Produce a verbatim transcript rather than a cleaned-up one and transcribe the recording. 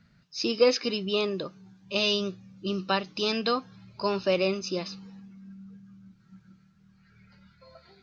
Sigue escribiendo e impartiendo conferencias.